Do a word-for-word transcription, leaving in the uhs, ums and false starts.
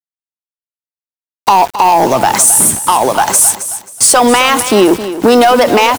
All, all of us, all of us. So Matthew, we know that Matthew